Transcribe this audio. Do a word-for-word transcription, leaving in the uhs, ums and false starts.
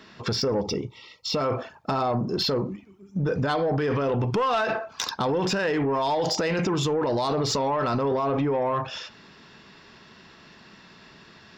facility. So, um, so th- that won't be available. But I will tell you, we're all staying at the resort. A lot of us are, and I know a lot of you are.